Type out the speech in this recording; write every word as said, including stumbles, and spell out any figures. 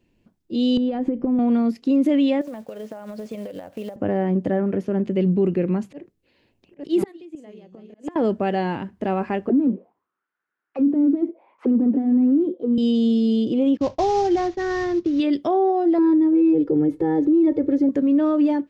Y hace como unos quince días, me acuerdo, estábamos haciendo la fila para entrar a un restaurante del Burger Master. Y Santi sí la había contratado para trabajar con él. Entonces se encontraron ahí y, y le dijo, hola Santi, y él, hola Anabel, ¿cómo estás? Mira, te presento a mi novia.